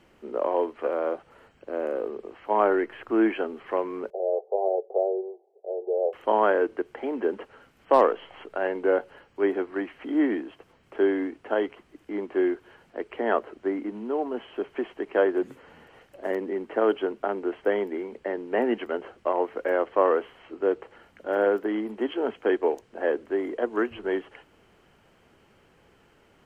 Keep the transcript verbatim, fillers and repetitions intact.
of uh, uh, fire exclusion from our fire-prone and our fire-dependent forests, and uh, we have refused to take into account the enormous sophisticated and intelligent understanding and management of our forests that uh, the Indigenous people had, the Aborigines.